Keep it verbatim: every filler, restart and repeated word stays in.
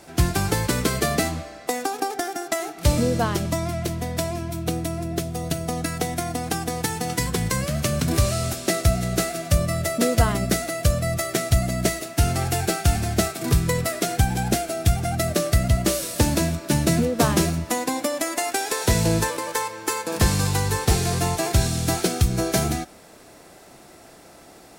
New vibe. New vibe. New vibe.